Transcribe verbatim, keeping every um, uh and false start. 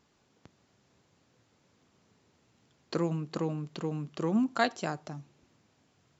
трум трум трум трум котята